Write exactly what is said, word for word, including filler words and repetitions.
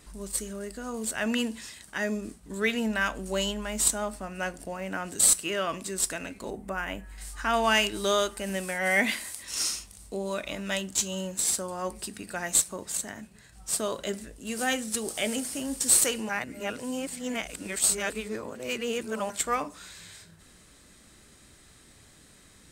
we'll see how it goes. I mean, I'm really not weighing myself. I'm not going on the scale. I'm just gonna go by how I look in the mirror or in my jeans. So I'll keep you guys posted. So if you guys do anything to save my